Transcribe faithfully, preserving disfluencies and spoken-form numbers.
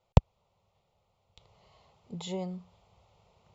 джин